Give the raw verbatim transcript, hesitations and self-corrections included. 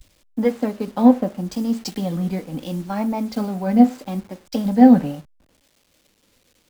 The circuit also continues to be a leader in environmental awareness and sustainability.